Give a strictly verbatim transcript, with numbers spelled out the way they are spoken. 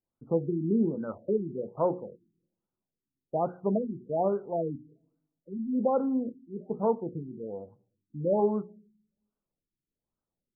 because they mean and they're holy, they're purple. That's the most, right? Like, everybody with the purple table knows